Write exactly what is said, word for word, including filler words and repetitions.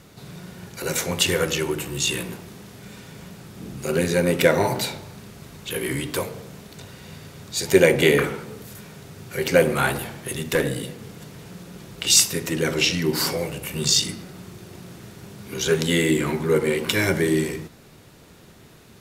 à la frontière algéro-tunisienne. Dans les années quarante, j'avais huit ans, c'était la guerre avec l'Allemagne et l'Italie qui s'était élargie au front de Tunisie. Nos alliés anglo-américains avaient